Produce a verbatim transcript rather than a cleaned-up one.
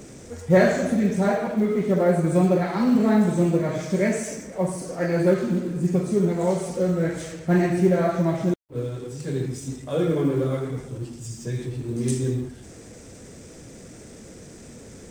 Herrschte zu dem Zeitpunkt möglicherweise besonderer Andrang, besonderer Stress aus einer solchen Situation heraus, äh, kann ein Fehler schon mal schnell. Äh, sicherlich ist die allgemeine Lage, dass durch diese täglichen Medien